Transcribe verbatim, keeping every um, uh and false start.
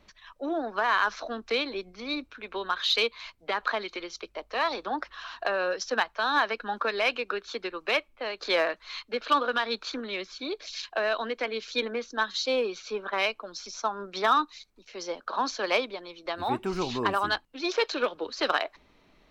où on va affronter les dix plus beaux marchés d'après les téléspectateurs. Et donc, euh, ce matin, avec mon collègue Gauthier Delobette, euh, qui est euh, des Flandres-Maritimes lui aussi, euh, on est allé filmer ce marché et c'est vrai qu'on s'y sent bien. Il faisait grand soleil, bien évidemment. Il fait toujours beau. Alors, on a... Il fait toujours beau, c'est vrai.